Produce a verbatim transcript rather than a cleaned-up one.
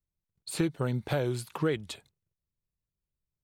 Superimposed grid.